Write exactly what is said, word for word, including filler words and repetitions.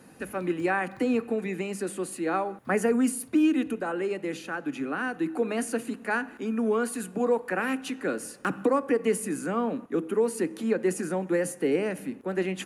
familiar, tenha convivência social, mas aí o espírito da lei é deixado de lado e começa a ficar em nuances burocráticas. A própria decisão, eu trouxe aqui a decisão do S T F, quando a gente